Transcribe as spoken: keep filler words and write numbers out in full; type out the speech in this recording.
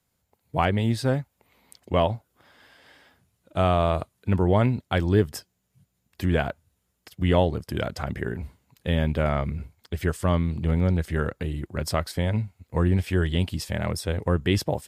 Why, may you say? Well, uh, number one, I lived through that. We all lived through that time period. And um, if you're from New England, if you're a Red Sox fan, or even if you're a Yankees fan, I would say, or a baseball